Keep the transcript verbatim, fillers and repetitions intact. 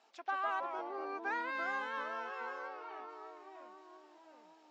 your body moving.